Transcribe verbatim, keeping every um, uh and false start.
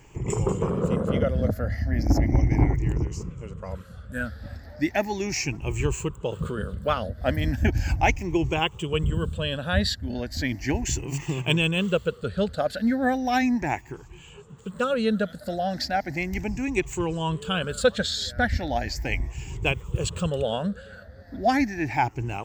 If you, if you got to look for reasons to be motivated out here, there's there's a problem. Yeah. The evolution of your football career. Wow. I mean, I can go back to when you were playing high school at Saint Joseph and then end up at the Hilltops, and you were a linebacker. But now you end up at the long snapping thing, and you've been doing it for a long time. It's such a specialized thing that has come along. Why did it happen now?